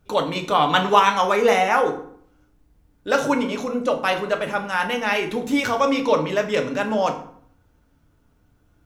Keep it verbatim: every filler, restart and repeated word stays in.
กฎมีก่อนมันวางเอาไว้แล้วแล้วคุณอย่างนี้คุณจบไปคุณจะไปทำงานได้ไงทุกที่เขาก็มีกฎมีระเบียบเหมือนกันหมด